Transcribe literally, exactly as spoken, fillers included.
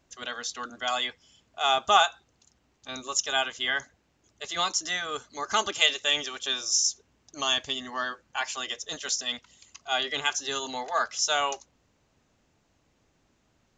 to whatever is stored in value. Uh, but, and let's get out of here. If you want to do more complicated things, which is, in my opinion, where it actually gets interesting, uh, you're going to have to do a little more work. So,